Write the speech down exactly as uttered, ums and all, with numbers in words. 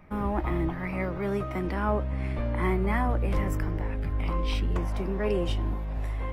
and her hair really thinned out, and now it has come back and she is doing radiation.